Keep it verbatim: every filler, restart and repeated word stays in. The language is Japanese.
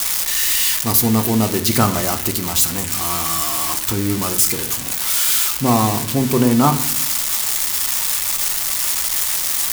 まあそんなこんなで時間がやってきましたね。あーという間ですけれども、まあ本当ねな